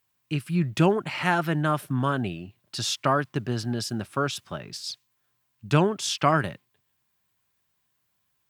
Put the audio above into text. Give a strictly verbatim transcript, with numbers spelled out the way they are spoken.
if you don't have enough money to start the business in the first place, don't start it.